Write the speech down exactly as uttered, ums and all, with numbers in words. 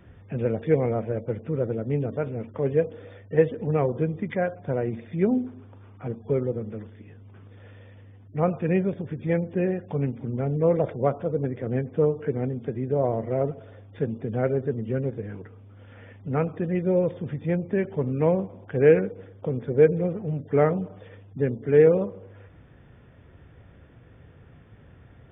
en relación a la reapertura de la mina de Arnalcoya es una auténtica traición al pueblo de Andalucía. No han tenido suficiente con impugnarnos las subastas de medicamentos que nos han impedido ahorrar centenares de millones de euros. No han tenido suficiente con no querer concedernos un plan de empleo